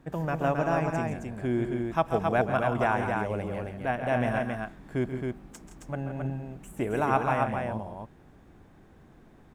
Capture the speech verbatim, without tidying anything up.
ไม่ต้องนัดแล้วก็ได้จริงๆคือถ้าผมแวบมาเอายาอย่างเดียวอะไรเงี้ยได้ได้ไหมฮะคือคือมันมันเสียเวลาไปหมอ